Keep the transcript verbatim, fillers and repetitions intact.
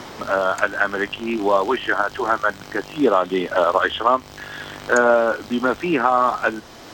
الأمريكي ووجه تهما كثيرة لرئيس ترامب بما فيها